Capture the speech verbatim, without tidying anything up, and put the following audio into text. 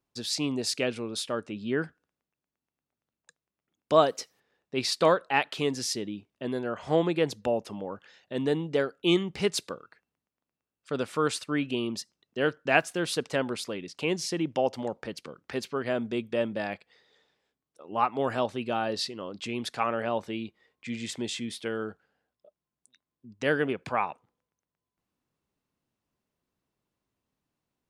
have seen this schedule to start the year. But they start at Kansas City, and then they're home against Baltimore, and then they're in Pittsburgh for the first three games. They're, that's their September slate is Kansas City, Baltimore, Pittsburgh. Pittsburgh having Big Ben back. A lot more healthy guys. You know, James Conner healthy, Juju Smith-Schuster. They're going to be a problem.